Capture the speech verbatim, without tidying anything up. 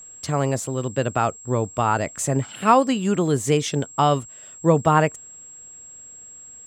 telling us a little bit about robotics and how the utilization of robotics